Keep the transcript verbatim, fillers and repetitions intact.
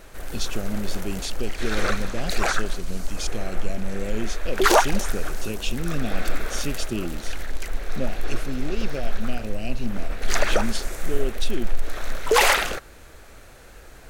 Astronomers have been speculating about the source of empty sky gamma rays ever since their detection in the nineteen sixties. Now, if we leave out matter-antimatter collisions, there are two